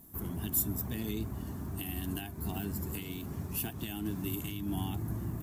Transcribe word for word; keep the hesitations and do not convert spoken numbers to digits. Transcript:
from Hudson's Bay, and that caused a shutdown of the A M O C